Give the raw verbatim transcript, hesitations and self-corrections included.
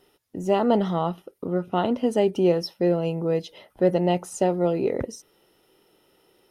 Zamenhof refined his ideas for the language for the next several years.